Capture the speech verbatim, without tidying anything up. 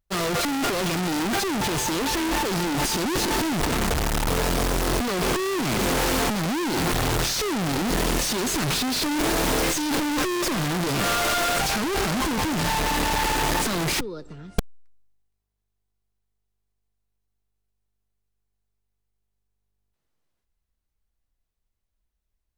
有中国人民政治协商会议全体代表，有工人、农民、市民、学校师生、机关工作人员、城防部队，总数达。